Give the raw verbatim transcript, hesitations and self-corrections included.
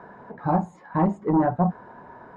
Pass heißt in der